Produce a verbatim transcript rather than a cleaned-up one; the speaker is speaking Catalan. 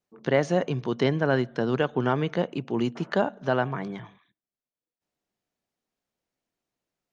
Presa impotent de la dictadura econòmica i política d'Alemanya.